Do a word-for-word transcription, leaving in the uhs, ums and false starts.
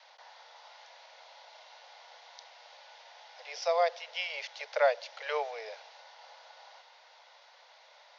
Рисовать идеи в тетрадь клевые.